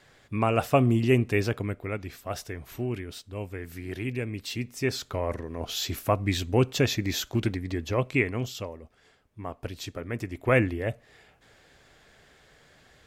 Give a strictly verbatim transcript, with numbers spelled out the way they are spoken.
ma la famiglia intesa come quella di Fast and Furious, dove virili amicizie scorrono, si fa bisboccia e si discute di videogiochi e non solo, ma principalmente di quelli, eh.